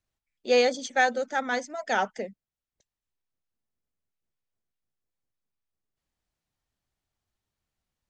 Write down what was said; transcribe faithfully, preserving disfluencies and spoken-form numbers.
E aí a gente vai adotar mais uma gata.